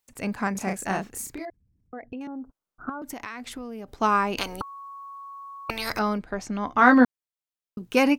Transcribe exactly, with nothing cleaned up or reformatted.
in context of spirit and how to actually apply and in your own personal armor. Get